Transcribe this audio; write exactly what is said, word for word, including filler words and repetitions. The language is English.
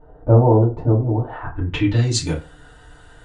Go on and tell me what happened two days ago.